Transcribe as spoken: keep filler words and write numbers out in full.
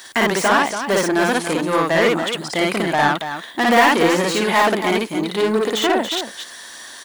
And besides, there's another thing you're very much mistaken about, and that is that you haven't anything to do with the church.